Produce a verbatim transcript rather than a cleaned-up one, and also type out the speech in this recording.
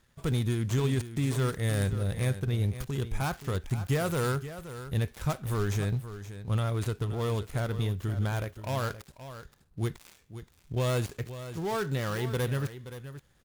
company do Julius Caesar and uh, Antony and Cleopatra together in a cut version when I was at the Royal Academy of Dramatic Art, which was extraordinary, but I've never